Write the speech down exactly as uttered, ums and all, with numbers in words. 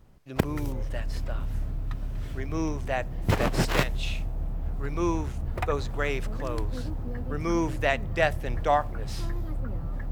Remove that stuff. Remove that, that stench. Remove those grave clothes. Remove that death and darkness.